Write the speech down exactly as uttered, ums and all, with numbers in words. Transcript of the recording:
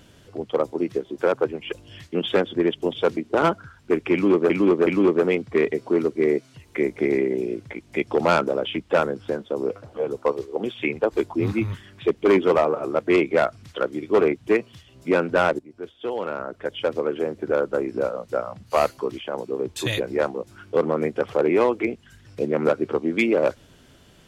appunto la politica, si tratta di un, di un senso di responsabilità, perché lui, lui, lui ovviamente è quello che, che, che, che, che comanda la città, nel senso proprio come sindaco, e quindi mm-hmm. si è preso la, la, la pega, tra virgolette, di andare di persona, ha cacciato la gente da, da, da, da un parco, diciamo, dove tutti sì. andiamo normalmente a fare yogi, e li hanno andati proprio via,